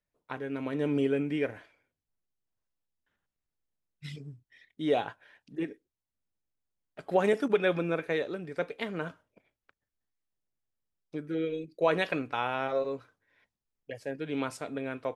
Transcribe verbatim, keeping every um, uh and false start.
Ada namanya Meilendir. Iya, jadi kuahnya tuh bener-bener kayak lendir tapi enak. Itu kuahnya kental. Biasanya tuh dimasak dengan